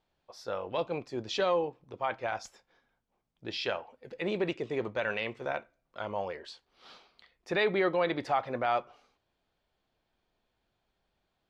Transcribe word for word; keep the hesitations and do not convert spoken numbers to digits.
So welcome to the show, the podcast, the show. If anybody can think of a better name for that, I'm all ears. Today we are going to be talking about